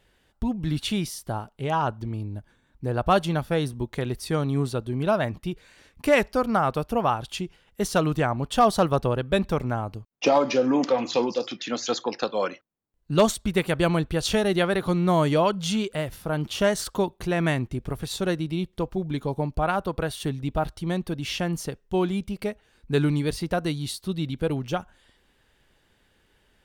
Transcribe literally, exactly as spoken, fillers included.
pubblicista e admin della pagina Facebook Elezioni U S A duemilaventi, che è tornato a trovarci e salutiamo. Ciao Salvatore, bentornato. Ciao Gianluca, un saluto a tutti i nostri ascoltatori. L'ospite che abbiamo il piacere di avere con noi oggi è Francesco Clementi, professore di diritto pubblico comparato presso il Dipartimento di Scienze Politiche dell'Università degli Studi di Perugia.